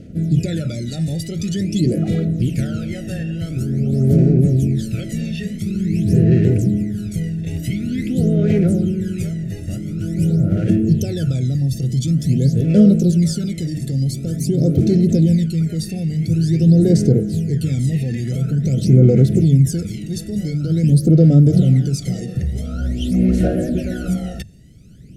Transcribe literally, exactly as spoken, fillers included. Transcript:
Italia bella, mostrati gentile. Italia bella, mostrati gentile. E i figli tuoi non li abbandonare. Italia bella, mostrati gentile è una trasmissione che dedica uno spazio a tutti gli italiani che in questo momento risiedono all'estero e che hanno voglia di raccontarci le loro esperienze rispondendo alle nostre domande tramite Skype.